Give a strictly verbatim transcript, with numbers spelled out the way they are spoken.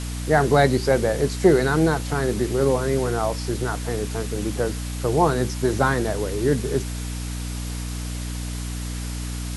Yeah, I'm glad you said that. It's true, and I'm not trying to belittle anyone else who's not paying attention, because for one, it's designed that way. You're, it's